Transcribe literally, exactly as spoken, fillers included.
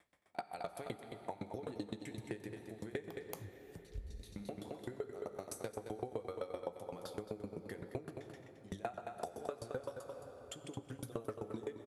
à la fin, en gros, il y a une étude qui a été prouvée qui montre qu'un cerveau euh, en formation quelconque, il a trois heures tout au plus dans la journée